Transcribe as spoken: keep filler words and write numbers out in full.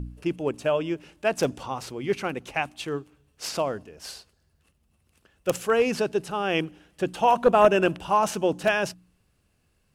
People would tell you, that's impossible. You're trying to capture Sardis. The phrase at the time to talk about an impossible task